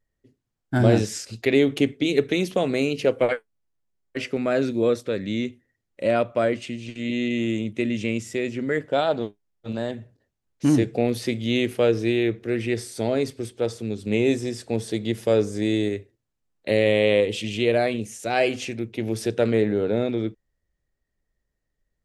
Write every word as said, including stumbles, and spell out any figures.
Aham. Mas creio que pi- principalmente a parte que eu mais gosto ali é a parte de inteligência de mercado, né? Você Hum. conseguir fazer projeções para os próximos meses, conseguir fazer, é, gerar insight do que você está melhorando,